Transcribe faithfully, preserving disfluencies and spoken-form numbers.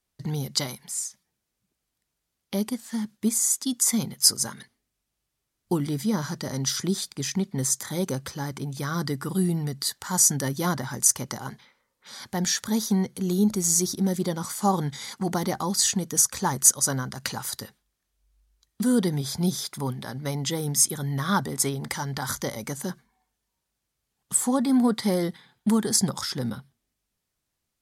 mir James. Agatha biss die Zähne zusammen. Olivia hatte ein schlicht geschnittenes Trägerkleid in Jadegrün mit passender Jadehalskette an. Beim Sprechen lehnte sie sich immer wieder nach vorn, wobei der Ausschnitt des Kleids auseinanderklaffte. »Würde mich nicht wundern, wenn James ihren Nabel sehen kann«, dachte Agatha. Vor dem Hotel wurde es noch schlimmer.